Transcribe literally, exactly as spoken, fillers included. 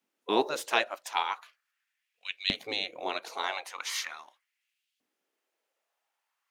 All this type of talk would make me want to climb into a shell.